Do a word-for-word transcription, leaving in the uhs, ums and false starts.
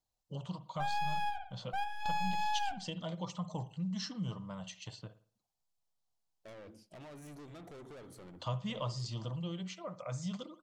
Oturup karşısına mesela takımdaki hiç kimsenin Ali Koç'tan korktuğunu düşünmüyorum ben açıkçası. Evet ama Aziz Yıldırım'dan korkuyorlardı sanırım. Tabii Aziz Yıldırım'da öyle bir şey vardı. Aziz Yıldırım